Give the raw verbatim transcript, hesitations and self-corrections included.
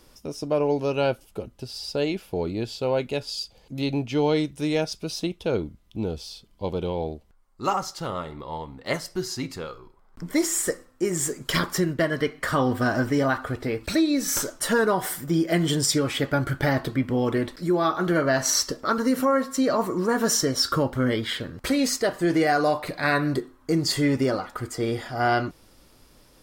that's about all that I've got to say for you, so I guess you enjoyed the Esposito-ness of it all. Last time on Esposito. This is Captain Benedict Culver of the Alacrity. Please turn off the engines to your ship and prepare to be boarded. You are under arrest under the authority of Revasys Corporation. Please step through the airlock and into the Alacrity. Um...